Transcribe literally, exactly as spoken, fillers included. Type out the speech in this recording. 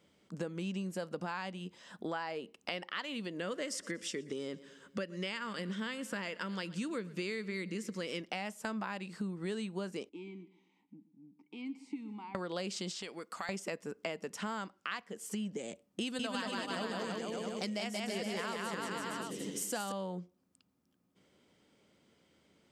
the meetings of the body, like, and I didn't even know that scripture then, but now in hindsight, I'm like, you were very, very disciplined. And as somebody who really wasn't in into my relationship with Christ at the at the time, I could see that, even, even though, though I didn't know, know, know, know, and that's, that's, that's, that's, that's so